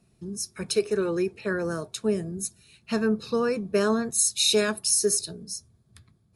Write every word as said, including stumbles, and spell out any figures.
Particularly parallel twins, have employed balanced shaft systems.